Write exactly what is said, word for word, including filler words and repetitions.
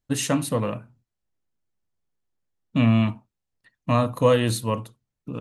الشمس ولا لا؟ امم. آه كويس برضو.